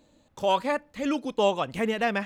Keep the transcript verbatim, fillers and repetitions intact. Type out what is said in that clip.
ขอแค่ให้ลูกกูโตก่อนแค่นี้ได้ไหม